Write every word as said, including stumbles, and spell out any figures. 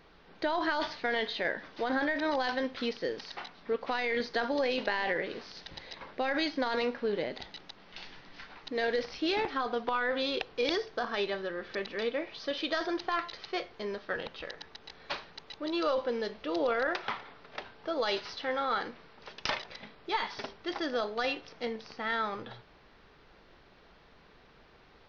Dollhouse furniture, one hundred eleven pieces. Requires double A batteries. Barbie's not included. Notice here how the Barbie is the height of the refrigerator, so she does in fact fit in the furniture. When you open the door, the lights turn on. Yes, this is a light and sound